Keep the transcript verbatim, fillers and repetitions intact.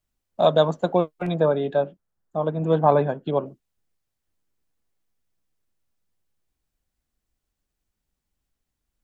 আহ, ব্যবস্থা করে নিতে পারি এটার, তাহলে কিন্তু বেশ ভালোই হয়, কি বলো?